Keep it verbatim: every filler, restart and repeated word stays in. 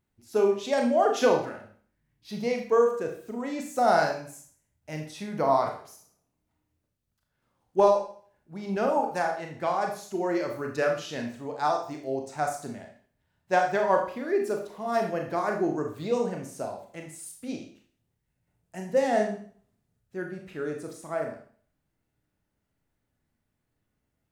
So she had more children. She gave birth to three sons and two daughters. Well, we know that in God's story of redemption throughout the Old Testament, that there are periods of time when God will reveal himself and speak, and then there'd be periods of silence.